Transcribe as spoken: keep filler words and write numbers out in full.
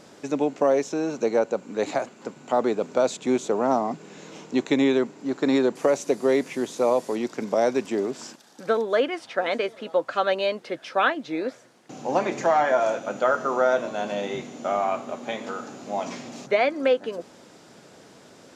Reasonable prices. They got the they got the, probably the best juice around. You can either you can either press the grapes yourself or you can buy the juice. The latest trend is people coming in to try juice. Well, let me try a, a darker red and then a uh, a pinker one. Then making